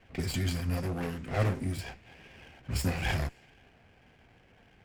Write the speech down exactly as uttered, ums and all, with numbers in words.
Guess using another word. I don't use it. It's not how.